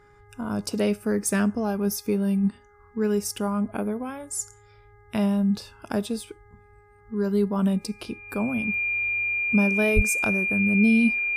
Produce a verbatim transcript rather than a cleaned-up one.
Uh, today, for example, I was feeling really strong otherwise, and I just really wanted to keep going. My legs, other than the knee,